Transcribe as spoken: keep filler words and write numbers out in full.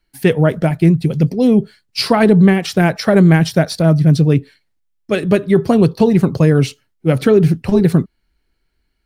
fit right back into it. The Blue try to match that, try to match that style defensively, but but you're playing with totally different players who have totally different, totally different